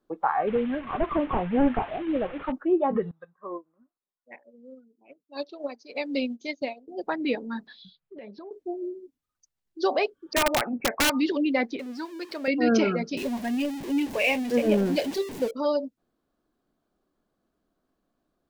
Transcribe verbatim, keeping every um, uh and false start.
tệ đi nữa, họ nó không còn vui vẻ như là cái không khí gia đình bình thường nữa. Dạ, đúng rồi. Đấy. Nói chung là chị em mình chia sẻ những cái quan điểm mà để giúp giúp ích cho bọn trẻ con, ví dụ như nhà chị thì giúp ích cho mấy đứa ừ. trẻ nhà chị, hoặc là như như của em thì sẽ ừ. nhận nhận thức được hơn.